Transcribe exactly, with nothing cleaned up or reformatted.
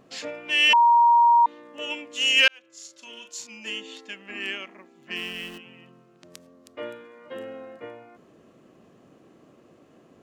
Nee, und jetzt tut's nicht mehr weh.